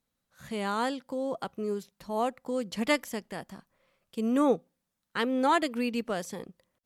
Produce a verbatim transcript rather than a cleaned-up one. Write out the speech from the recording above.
ख्याल को, अपनी उस थॉट को झटक सकता था कि no, I am not a greedy person,